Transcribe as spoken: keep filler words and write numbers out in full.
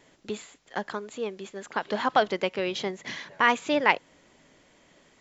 bus~ accountancy and business club to help out with the decorations but I say like